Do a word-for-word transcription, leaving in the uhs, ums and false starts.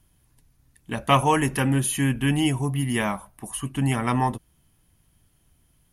La parole est à Monsieur Denys Robiliard, pour soutenir l'amendement.